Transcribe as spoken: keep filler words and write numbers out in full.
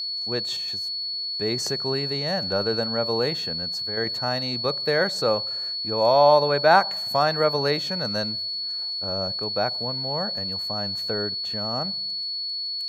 which is basically the end, other than Revelation. It's a very tiny book there, so you go all the way back, find Revelation, and then uh, go back one more, and you'll find Third John.